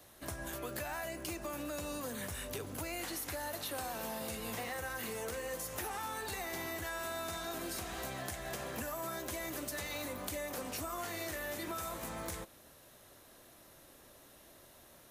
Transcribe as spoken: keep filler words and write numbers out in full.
We gotta keep on moving, yeah, we just gotta try. And I hear it's calling us. No one can contain it, can't control it anymore.